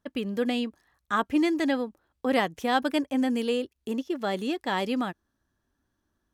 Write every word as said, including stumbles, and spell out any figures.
പിന്തുണയും അഭിനന്ദനവും ഒരു അധ്യാപകൻ എന്ന നിലയിൽ എനിക്ക് വലിയ കാര്യമാണ്.